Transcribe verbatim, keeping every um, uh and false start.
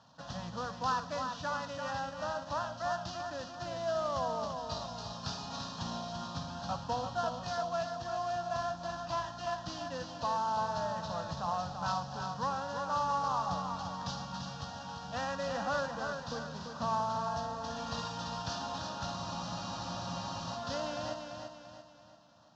They were black and shiny and the hot breath you could feel. A bolt of fear went through him as his catnip beat by, for the dog's mouth was running off, and he heard her squeaking cry.